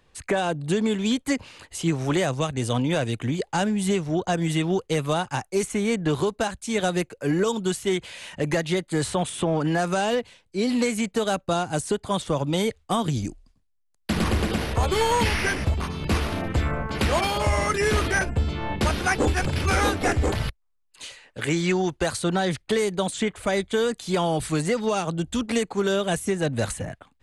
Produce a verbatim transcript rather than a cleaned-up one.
Jusqu'à deux mille huit, si vous voulez avoir des ennuis avec lui, amusez-vous, amusez-vous. Eva a essayé de repartir avec l'un de ses gadgets sans son aval. Il n'hésitera pas à se transformer en Ryu. Ryu, personnage clé dans Street Fighter qui en faisait voir de toutes les couleurs à ses adversaires.